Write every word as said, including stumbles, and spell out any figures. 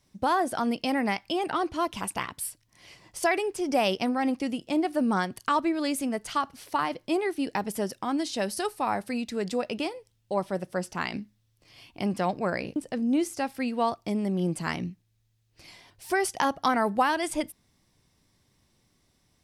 buzz on the internet and on podcast apps. Starting today and running through the end of the month, I'll be releasing the top five interview episodes on the show so far for you to enjoy again or for the first time. And don't worry, of new stuff for you all in the meantime. First up on our Wildest Hits